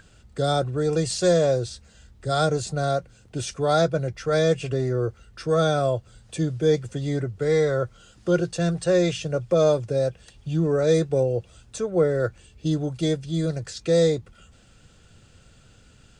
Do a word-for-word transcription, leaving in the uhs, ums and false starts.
God really says. God is not describing a tragedy or trial too big for you to bear, but a temptation above that you are able to, where he will give you an escape.